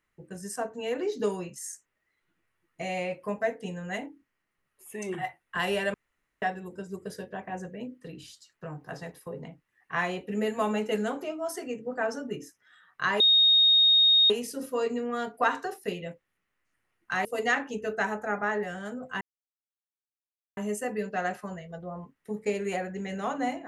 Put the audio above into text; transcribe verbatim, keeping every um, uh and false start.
Lucas, e só tinha eles dois é, competindo, né? Sim. Aí era de Lucas, Lucas foi para casa bem triste. Pronto, a gente foi, né? Aí, primeiro momento, ele não tinha conseguido por causa disso. Aí, isso foi numa quarta-feira. Aí, foi na quinta, eu estava trabalhando, aí recebi um telefonema, de uma, porque ele era de menor, né?